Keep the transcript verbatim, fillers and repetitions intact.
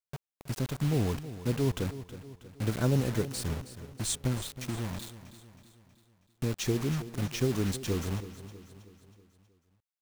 He thought of Maud, their daughter, and of Alan Edrickson, whose spouse she was. Their children and children's children.